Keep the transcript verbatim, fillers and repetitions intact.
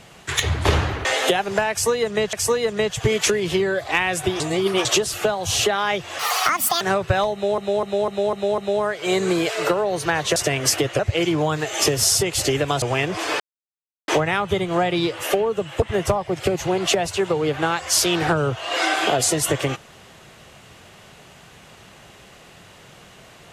Gavin Baxley and Mitch Baxley and Mitch Petrie here as the evening just fell shy. Hope Elmore more more more more more in the girls matchup. Stings get up eighty-one to sixty. They must win. We're now getting ready for the book to talk with Coach Winchester, but we have not seen her uh, since the conclusion.